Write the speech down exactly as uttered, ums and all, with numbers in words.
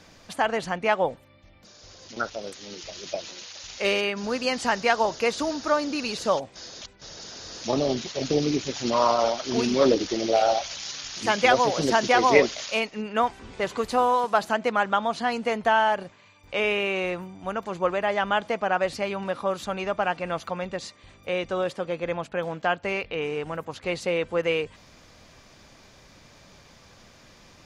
Buenas tardes, Santiago. Buenas tardes, Mónica. ¿Qué tal? Eh, muy bien, Santiago. ¿Qué es un proindiviso? Bueno, un, un proindiviso es una, un inmueble que tiene la... Santiago, no sé si Santiago, eh, no, te escucho bastante mal. Vamos a intentar, eh, bueno, pues volver a llamarte para ver si hay un mejor sonido para que nos comentes eh, todo esto que queremos preguntarte. Eh, bueno, pues qué se puede...